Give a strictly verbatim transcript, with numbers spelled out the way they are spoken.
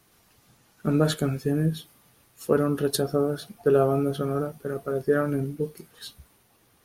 Ambas canciones fueron rechazadas de la banda sonora pero aparecieron en bootlegs.